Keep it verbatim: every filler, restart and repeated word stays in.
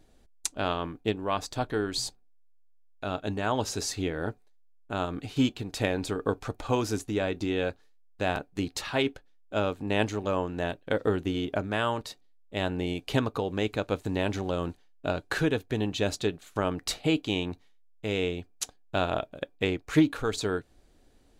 um, in Ross Tucker's uh, analysis here, um, he contends or, or proposes the idea that the type of nandrolone that, or, or the amount and the chemical makeup of the nandrolone uh, could have been ingested from taking a uh, a precursor